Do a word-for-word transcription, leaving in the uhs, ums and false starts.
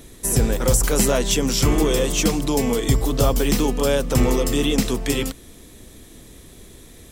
Рассказать, чем живу и о чем думаю, и куда бреду по этому лабиринту переп...